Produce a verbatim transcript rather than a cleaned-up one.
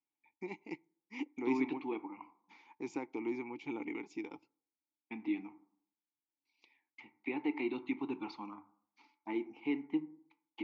Lo hice mucho. Tu época. Exacto, lo hice mucho en la universidad. Entiendo. Fíjate que hay dos tipos de personas. Hay gente